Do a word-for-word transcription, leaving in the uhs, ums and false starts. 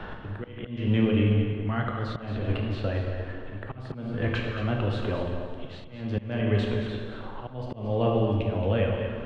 With great ingenuity, remarkable scientific insight, and consummate experimental skill, he stands in many respects almost on the level of Galileo.